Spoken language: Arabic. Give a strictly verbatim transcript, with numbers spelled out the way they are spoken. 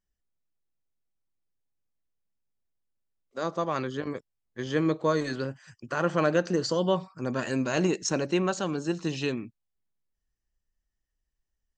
لا طبعا الجيم، الجيم كويس بقى. انت عارف انا جات لي اصابه، انا بقى- بقالي سنتين مثلا ما نزلت الجيم.